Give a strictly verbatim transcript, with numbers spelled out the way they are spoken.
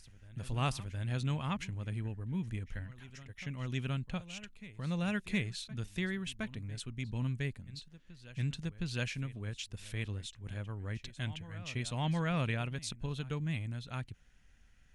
The philosopher then has no option whether he will remove the apparent contradiction or leave it untouched, for in the latter case, the theory respecting this would be bonum vacans, into the possession of which the fatalist would have a right to enter and chase all morality out of its supposed domain as occupied.